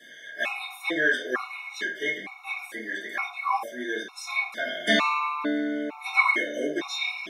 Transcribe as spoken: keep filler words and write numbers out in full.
Fingers or you're taking fingers to count all three of those at the same time. And then we go open